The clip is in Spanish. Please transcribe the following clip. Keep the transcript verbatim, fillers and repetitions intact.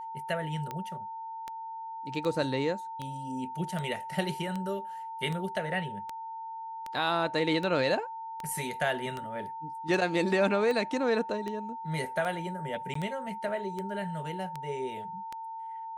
estaba leyendo mucho. ¿Y qué cosas leías? Y pucha, mira, estaba leyendo que a mí me gusta ver anime. Ah, ¿estáis leyendo novelas? Sí, estaba leyendo novelas. Yo también leo novelas. ¿Qué novelas estáis leyendo? Mira, estaba leyendo, mira, primero me estaba leyendo las novelas de,